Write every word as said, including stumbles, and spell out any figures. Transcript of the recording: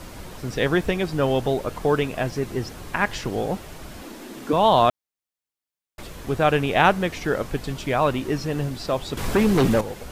Since everything is knowable according as it is actual, God, without any admixture of potentiality, is in himself supremely knowable.